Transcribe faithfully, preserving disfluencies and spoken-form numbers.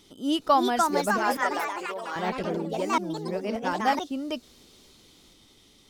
e-commerce ವ್ಯವಹಾರದಲ್ಲಿರೋ ಮಾರಾಟಗಳು ಎಲ್ಲವೂ ನಿರಂತರವಾಗಿ ಹಿಂದಕ್ಕೆ